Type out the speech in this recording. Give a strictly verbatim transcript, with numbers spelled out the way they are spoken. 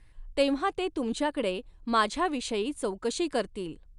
तेव्हा ते तुमच्याकडे माझ्याविषयी चौकशी करतील.